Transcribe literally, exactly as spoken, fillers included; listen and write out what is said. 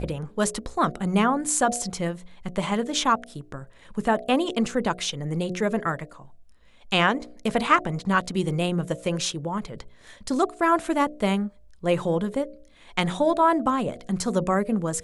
was to plump a noun substantive at the head of the shopkeeper without any introduction in the nature of an article. And, if it happened not to be the name of the thing she wanted, to look round for that thing, lay hold of it, and hold on by it until the bargain was